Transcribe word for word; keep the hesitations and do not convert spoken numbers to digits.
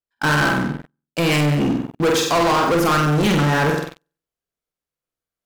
um, and which a lot was on me and my attitude.